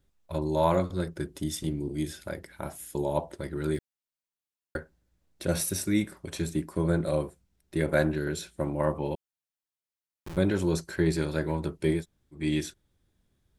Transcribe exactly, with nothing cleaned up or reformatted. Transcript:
a lot of like the D C movies like have flopped like really hard. Justice League, which is the equivalent of the Avengers from Marvel. Avengers was crazy. It was like one of the biggest movies.